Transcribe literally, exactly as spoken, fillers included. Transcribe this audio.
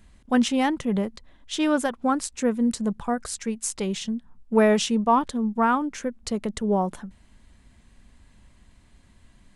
When she entered it, she was at once driven to the Park Street station, where she bought a round-trip ticket to Waltham.